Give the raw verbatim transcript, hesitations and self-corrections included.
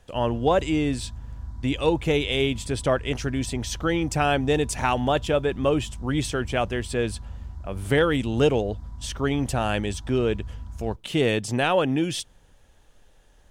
on what is the okay age to start introducing screen time. Then it's how much of it. Most research out there says a very little screen time is good for kids. Now a new